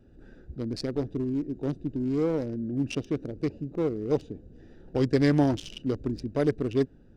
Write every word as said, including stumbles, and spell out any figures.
donde se ha constituido en un socio estratégico de O C E. Hoy tenemos los principales proyectos